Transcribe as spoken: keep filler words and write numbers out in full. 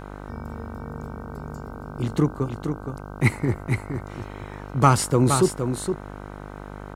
Il trucco? Il trucco? Basta un Basta sotto... un sotto...